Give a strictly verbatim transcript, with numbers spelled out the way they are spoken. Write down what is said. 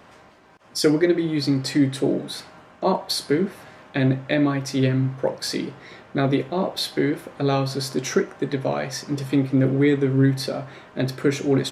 So we're going to be using two tools, ARPspoof and M I T M proxy. Now the ARPspoof allows us to trick the device into thinking that we're the router and to push all its